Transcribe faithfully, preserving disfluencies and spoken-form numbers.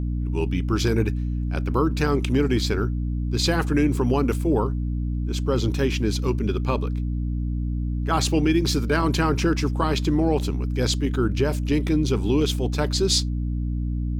It will be presented at the Birdtown Community Center this afternoon from one to four. This presentation is open to the public. Gospel meetings at the Downtown Church of Christ in Morrilton with guest speaker Jeff Jenkins of Louisville, Texas.